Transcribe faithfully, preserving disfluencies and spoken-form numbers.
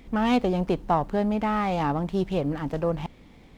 ไม่แต่ยังติดต่อเพื่อนไม่ได้อ่ะบางทีเพจมันอาจจะโดนแฮก